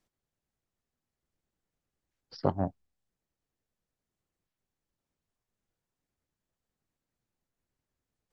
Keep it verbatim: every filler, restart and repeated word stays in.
صحيح.